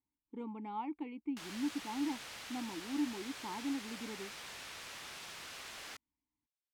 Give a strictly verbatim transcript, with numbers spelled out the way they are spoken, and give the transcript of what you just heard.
ரொம்ப நாள் கழித்து இன்னைக்கு தாங்க நம்ம ஊரு மொழி காதுல விழுகிறது.